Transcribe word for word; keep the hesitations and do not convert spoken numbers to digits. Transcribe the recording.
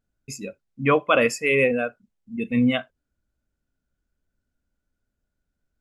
Yo para esa edad, yo tenía